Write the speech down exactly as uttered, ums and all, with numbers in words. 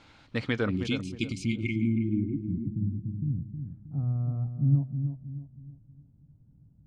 Nech mi to jenom říct, ty to si... Uh, no, no, no.